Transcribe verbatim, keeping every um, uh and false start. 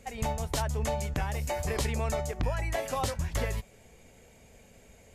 In uno stato militare reprimono che fuori dal coro chiedi